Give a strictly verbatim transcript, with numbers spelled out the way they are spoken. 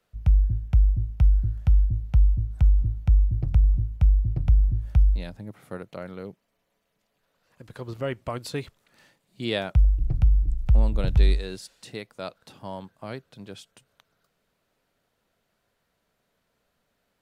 Yeah, I think I preferred it down low. It becomes very bouncy. Yeah. All I'm going to do is take that tom out and just